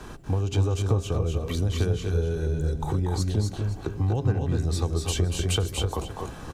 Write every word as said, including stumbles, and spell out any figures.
Może Cię zaskoczę, ale w biznesie kurierskim model biznesowy przyjęty przez przekór